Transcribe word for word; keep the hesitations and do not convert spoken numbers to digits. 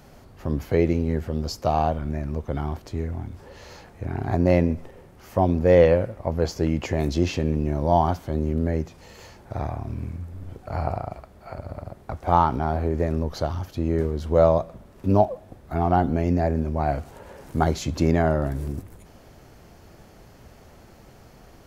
from feeding you from the start and then looking after you, and you know, and then from there, obviously you transition in your life and you meet um, uh, a partner who then looks after you as well. Not, and I don't mean that in the way of makes you dinner and